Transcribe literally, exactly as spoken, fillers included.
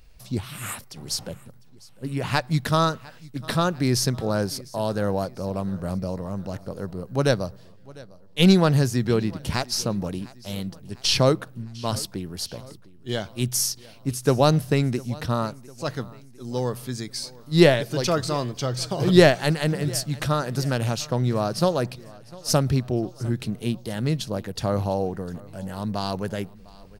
You have to respect them. You have, you can't, it can't be as simple as, oh, they're a white belt, I'm a brown belt, or I'm a black belt, they're a blue belt, whatever. Anyone has the ability to catch somebody, and the choke must be respected. Yeah. It's, it's the one thing that you can't. It's like a law of physics. Yeah. If the like, choke's on, the choke's on. Yeah, and, and, and it's, you can't, it doesn't matter how strong you are. It's not like some people who can eat damage, like a toe hold or an, an arm bar, where they,